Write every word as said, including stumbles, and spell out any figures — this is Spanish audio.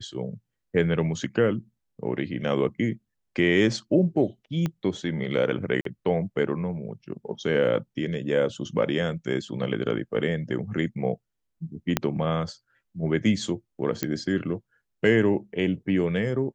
es un género musical originado aquí, que es un poquito similar al reggaetón, pero no mucho. O sea, tiene ya sus variantes, una letra diferente, un ritmo un poquito más movedizo, por así decirlo, pero el pionero